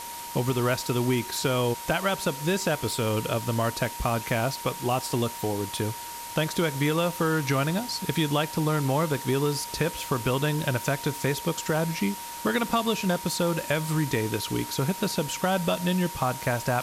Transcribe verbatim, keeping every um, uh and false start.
over the rest of the week. So that wraps up this episode of the Martech Podcast, but lots to look forward to. Thanks to Ekvila for joining us. If you'd like to learn more of Ekvila's tips for building an effective Facebook strategy, we're going to publish an episode every day this week, so hit the subscribe button in your podcast app